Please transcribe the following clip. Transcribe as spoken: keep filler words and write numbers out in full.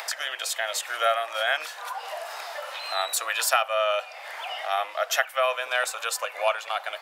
Basically, we just kind of screw that on the end. Um, so we just have a, um, a check valve in there, so just like water's not going to